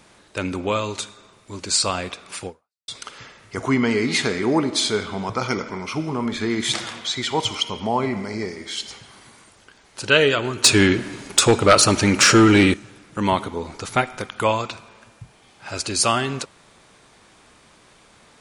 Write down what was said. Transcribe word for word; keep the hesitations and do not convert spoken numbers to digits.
then the world will decide for us. Ja kui meie ise ei hoolitse oma tähelepanu suunamise eest, siis otsustab maailm meie eest. Today I want to talk about something truly remarkable, the fact that God has designed